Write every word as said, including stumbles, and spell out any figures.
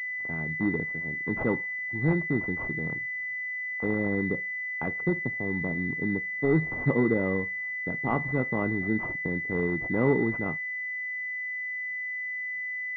uh, be there for him. And so he went to his Instagram, and I clicked the home button, and the first photo that pops up on his Instagram page, no, it was not